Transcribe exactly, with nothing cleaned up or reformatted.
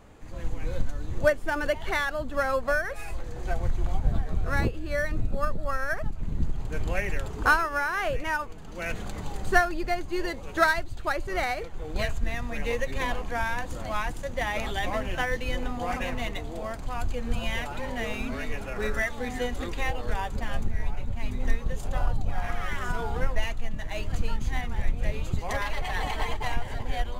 with some of the cattle drovers. Is that what you want? Right here in Fort Worth. Then later. All right. Now, west. So you guys do the drives twice a day? Yes, ma'am. We do the cattle drives twice a day, eleven thirty in the morning and at four o'clock in the afternoon. We represent the cattle drive time period that came through the stockyards back in the eighteen hundreds. They used to drive about three thousand head of